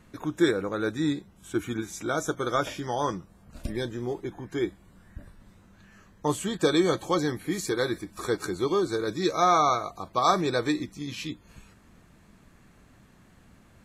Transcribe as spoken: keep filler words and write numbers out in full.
Écoutez, alors elle a dit, ce fils-là s'appellera Shimon, qui vient du mot écouter. Ensuite, elle a eu un troisième fils, et là, elle était très très heureuse. Elle a dit, ah, Apam, il avait iti ishi.